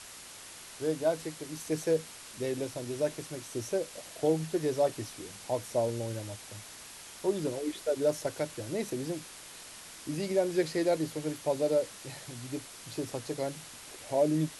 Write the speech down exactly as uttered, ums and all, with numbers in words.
Ve gerçekten istese devlet sana ceza kesmek istese korkunçta ceza kesiyor. Halk sağlığına oynamaktan. O yüzden o işler biraz sakat yani. Neyse bizim bizi ilgilendirecek şeyler değil. Sonuçta biz pazara gidip bir şey satacak hal- halimiz